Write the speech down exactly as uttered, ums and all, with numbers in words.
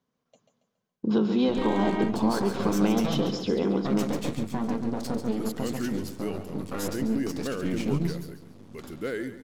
The vehicle had departed from Manchester and was making... This country was built on a distinctly American work ethic, but today,